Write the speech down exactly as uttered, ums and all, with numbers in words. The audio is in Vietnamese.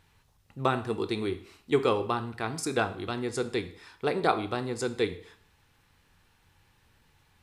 Ban Thường vụ Tỉnh ủy yêu cầu Ban Cán sự Đảng Ủy ban Nhân dân tỉnh, lãnh đạo Ủy ban Nhân dân tỉnh